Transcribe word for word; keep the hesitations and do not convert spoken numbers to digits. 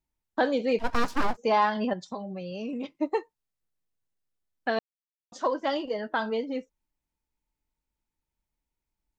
可能你自己爸爸超香，你很聪明，抽象一点的方面去